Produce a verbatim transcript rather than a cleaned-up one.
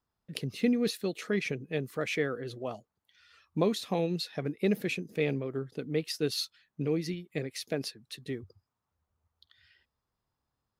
continuous filtration and fresh air as well. Most homes have an inefficient fan motor that makes this noisy and expensive to do.